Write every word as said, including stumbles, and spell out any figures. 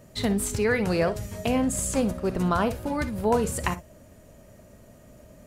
steering wheel and sync with my Ford voice app.